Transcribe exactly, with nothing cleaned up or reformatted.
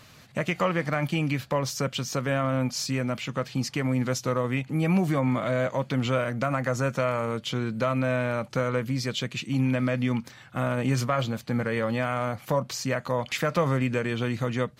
Jakiekolwiek rankingi w Polsce, przedstawiając je na przykład chińskiemu inwestorowi, nie mówią e, o tym, że dana gazeta, czy dana telewizja, czy jakieś inne medium e, jest ważne w tym rejonie, a Forbes jako światowy lider, jeżeli chodzi o